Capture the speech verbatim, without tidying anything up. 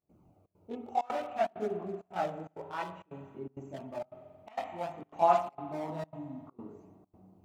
Imported capital goods prices were unchanged in December, as was the cost of modern vehicles.